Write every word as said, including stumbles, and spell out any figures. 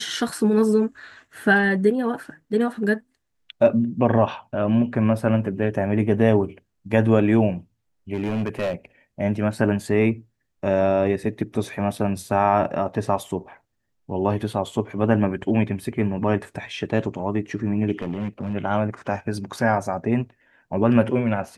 شخص منظم. فالدنيا واقفة، الدنيا واقفة بجد. أه، بالراحة. أه، ممكن مثلا تبدأي تعملي جداول، جدول يوم لليوم بتاعك. يعني انت مثلا سي آه يا ستي بتصحي مثلا الساعة آه، تسعة الصبح. والله تسعة الصبح بدل ما بتقومي تمسكي الموبايل تفتحي الشتات وتقعدي تشوفي مين اللي كلمك ومين اللي عملك، تفتحي فيسبوك ساعة ساعتين عقبال ما تقومي من على